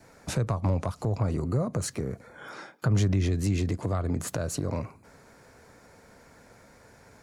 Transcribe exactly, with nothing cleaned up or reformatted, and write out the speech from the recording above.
fait par mon parcours en yoga, parce que, comme j'ai déjà dit, j'ai découvert la méditation